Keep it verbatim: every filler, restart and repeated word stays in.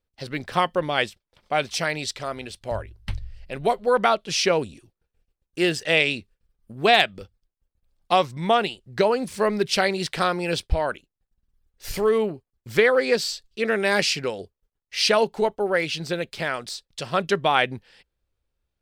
has been compromised by the Chinese Communist Party. And what we're about to show you is a web of money going from the Chinese Communist Party through various international shell corporations and accounts to Hunter Biden.